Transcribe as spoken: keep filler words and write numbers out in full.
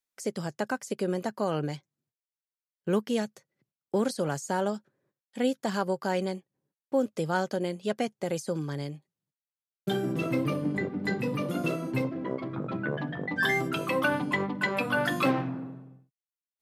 kaksituhattakaksikymmentäkolme. Lukijat Ursula Salo, Riitta Havukainen, Puntti Valtonen ja Petteri Summanen.